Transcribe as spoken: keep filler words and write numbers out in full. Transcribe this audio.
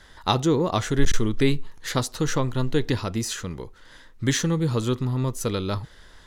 আজও আসরের শুরুতেই স্বাস্থ্য সংক্রান্ত একটি হাদিস শুনব। বিশ্বনবী হজরত মুহাম্মদ সাল্লাল্লাহু